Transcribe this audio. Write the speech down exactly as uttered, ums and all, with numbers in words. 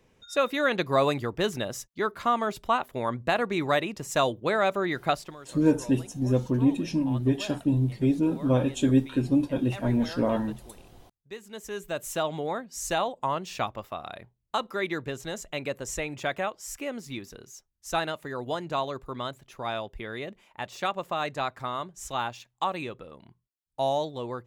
So if you're into growing your business, your commerce platform better be ready to sell wherever your customers are. Zusätzlich zu dieser politischen und wirtschaftlichen Krise war Ecevit gesundheitlich angeschlagen. Businesses that sell more sell on Shopify. Upgrade your business and get the same checkout Skims uses. Sign up for your one dollar per month trial period at shopify.com slash audioboom. All lowercase.